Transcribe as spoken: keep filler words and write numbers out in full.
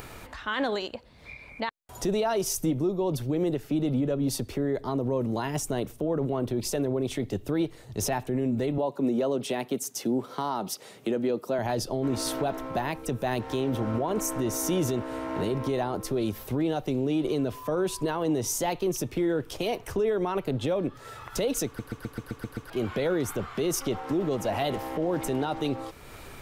Connolly. Now to the ice, the Blue Golds women defeated U W Superior on the road last night four to one to extend their winning streak to three. This afternoon, they'd welcome the Yellow Jackets to Hobbs. U W Eau Claire has only swept back-to-back games once this season, and they'd get out to a three nothing lead in the first. Now in the second, Superior can't clear. Monica Joden takes a and buries the biscuit. Blue Golds ahead four to nothing.